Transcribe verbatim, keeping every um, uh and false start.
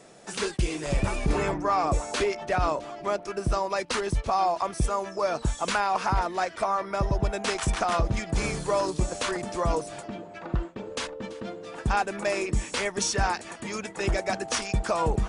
Looking at I'm Glenn Robb, big dog, run through the zone like Chris Paul. I'm somewhere, a mile high like Carmelo when the Knicks call. You D-Rose with the free throws. I done made every shot. You to think I got the cheat code.